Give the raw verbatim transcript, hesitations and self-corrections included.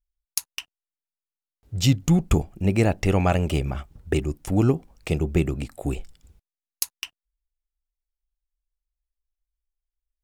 Ji duto nigi ratiro mar ngima, bedo thuolo kendo bedo gi kwe.